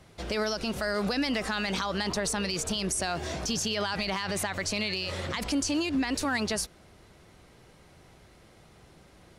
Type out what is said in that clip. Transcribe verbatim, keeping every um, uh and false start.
They were looking for women to come and help mentor some of these teams, so T T allowed me to have this opportunity. I've continued mentoring just